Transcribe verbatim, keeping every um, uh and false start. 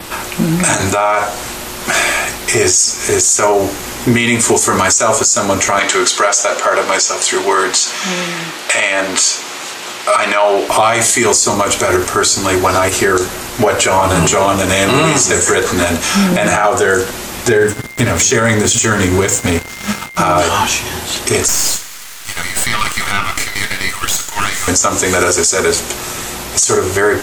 Mm-hmm. And that is is so meaningful for myself as someone trying to express that part of myself through words. Mm. And I know I feel so much better personally when I hear what John and John and Anne-Louise mm. have written, and mm. and how they're they're you know sharing this journey with me. Uh, Gosh, yes. It's, you know, you feel like you have a community who are supporting you in something that, as I said, is, is sort of very